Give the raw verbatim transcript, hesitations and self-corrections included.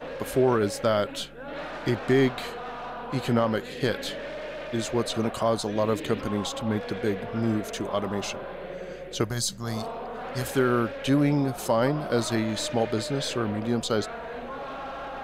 before is that a big economic hit is what's going to cause a lot of companies to make the big move to automation. So basically, if they're doing fine as a small business or a medium-sized